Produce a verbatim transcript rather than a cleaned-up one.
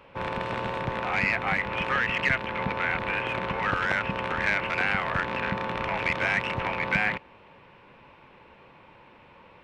I, I was very skeptical about this. The porter asked for half an hour to call me back. He called me back.